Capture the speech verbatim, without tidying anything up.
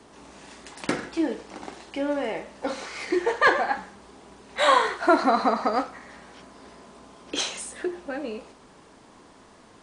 Dude, get over there. He's so funny.